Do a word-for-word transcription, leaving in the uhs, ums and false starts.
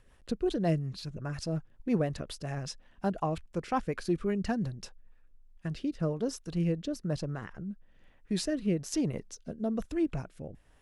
To put an end to the matter, we went upstairs and asked the traffic superintendent, and he told us that he had just met a man who said he had seen it at number three platform.